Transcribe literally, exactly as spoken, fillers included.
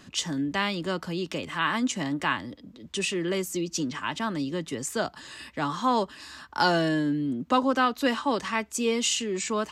承担一个可以给他安全感，就是类似于警察这样的一个角色。然后嗯，包括到最后他揭示说